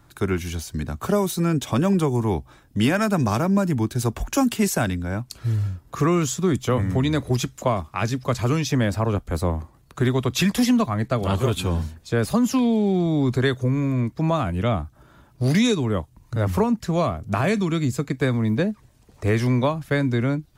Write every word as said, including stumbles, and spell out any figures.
글을 주셨습니다. 크라우스는 전형적으로 미안하단 말 한마디 못해서 폭주한 케이스 아닌가요? 음. 그럴 수도 있죠. 음. 본인의 고집과 아집과 자존심에 사로잡혀서 그리고 또 질투심도 강했다고 하죠. 아, 그렇죠. 이제 선수들의 공뿐만 아니라 우리의 노력, 그러니까 음. 프런트와 나의 노력이 있었기 때문인데 대중과 팬들은